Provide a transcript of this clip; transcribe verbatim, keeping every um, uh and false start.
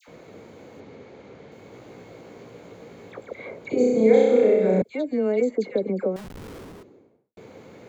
Песни Егора Ларисовича Черникова.